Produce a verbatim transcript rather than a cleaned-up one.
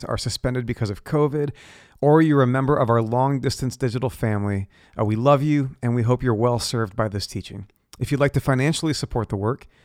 are suspended because of COVID, or you're a member of our long-distance digital family, uh, we love you and we hope you're well served by this teaching. If you'd like to financially support the work,